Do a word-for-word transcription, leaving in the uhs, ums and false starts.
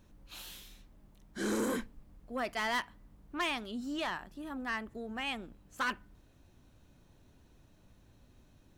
กูหายใจละแม่งไอ้เหี้ยที่ทำงานกูแม่งสัตว์